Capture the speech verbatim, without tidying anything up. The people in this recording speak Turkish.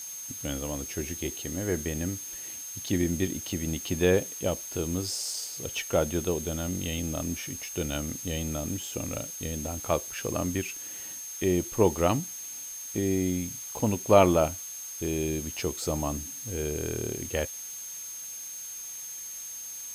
aynı zamanda çocuk hekimi ve benim iki bin bir iki bin ikide yaptığımız Açık Radyo'da o dönem yayınlanmış, üç dönem yayınlanmış, sonra yayından kalkmış olan bir e, program. E, konuklarla e, birçok zaman e, gerçekleşti.